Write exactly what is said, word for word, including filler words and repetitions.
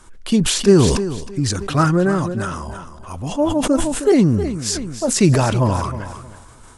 Keep still. He's a climbing out now. Of all the things, what's he got on?